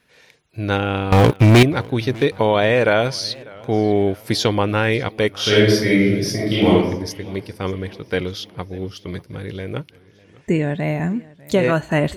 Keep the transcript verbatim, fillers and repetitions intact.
να μην ακούγεται ο αέρας που φυσομανάει απ' έξω στην συγκύμα αυτή τη στιγμή και θα είμαι μέχρι το τέλος Αυγούστου με τη Μαριλένα. Τι ωραία. Και εγώ θα έρθω